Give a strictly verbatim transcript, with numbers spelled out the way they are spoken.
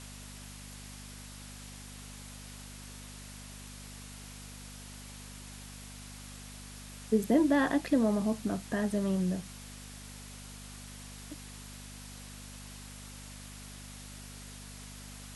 بالذات بقى اكل مامهاتنا بتاع زمان ده.